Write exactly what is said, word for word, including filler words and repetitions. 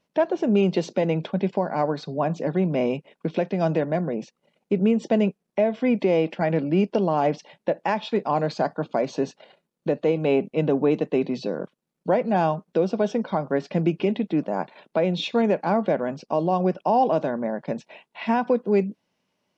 That doesn't mean just spending twenty-four hours once every May reflecting on their memories. It means spending every day trying to lead the lives that actually honor sacrifices that they made in the way that they deserve. Right now, those of us in Congress can begin to do that by ensuring that our veterans, along with all other Americans, have what we